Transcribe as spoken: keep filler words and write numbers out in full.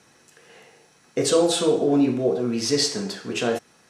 It's also only water resistant, which I